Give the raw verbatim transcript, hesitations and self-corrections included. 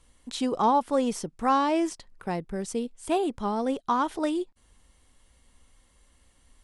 "Aren't you awfully surprised?" cried Percy. "Say, Polly, awfully."